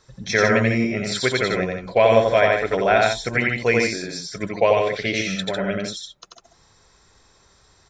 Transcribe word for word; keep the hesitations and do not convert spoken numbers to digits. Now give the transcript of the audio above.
Germany and Switzerland qualified for the last three places through qualification tournaments.